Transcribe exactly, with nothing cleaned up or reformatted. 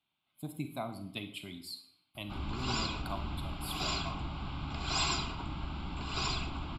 fifty thousand date trees and a million incompetents.